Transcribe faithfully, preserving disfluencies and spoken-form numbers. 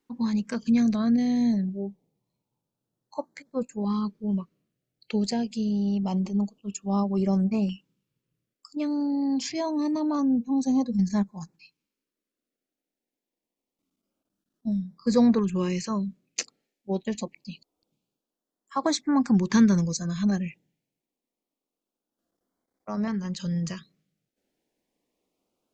라고 하니까 그냥 나는 뭐 커피도 좋아하고 막 도자기 만드는 것도 좋아하고 이런데 그냥 수영 하나만 평생 해도 괜찮을 것 같아. 어, 그 정도로 좋아해서 뭐 어쩔 수 없지. 하고 싶은 만큼 못 한다는 거잖아, 하나를. 그러면 난 전자.